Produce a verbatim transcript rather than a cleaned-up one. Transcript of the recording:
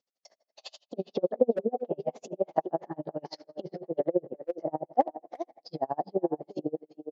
Y yo creía que ella sí le está pasando eso. Y eso que yo le dije, o sea, ya, yo le dije,